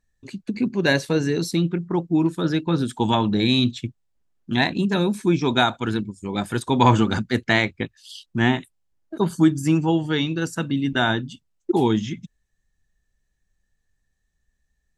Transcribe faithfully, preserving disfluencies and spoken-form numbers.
O que, o que eu pudesse fazer, eu sempre procuro fazer com as escovar o dente, né? Então eu fui jogar, por exemplo, jogar frescobol, jogar peteca, né? Eu fui desenvolvendo essa habilidade e hoje